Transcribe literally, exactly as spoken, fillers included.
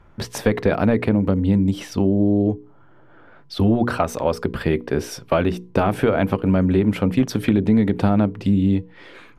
Zweck der Anerkennung bei mir nicht so, so krass ausgeprägt ist, weil ich dafür einfach in meinem Leben schon viel zu viele Dinge getan habe, die